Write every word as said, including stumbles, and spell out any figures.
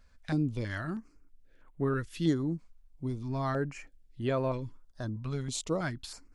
and there were a few with large yellow and blue stripes.